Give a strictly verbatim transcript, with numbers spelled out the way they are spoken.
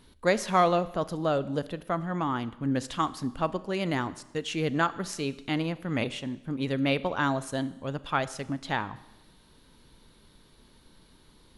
Grace Harlow felt a load lifted from her mind when Miz Thompson publicly announced that she had not received any information from either Mabel Allison or the Pi Sigma Tau.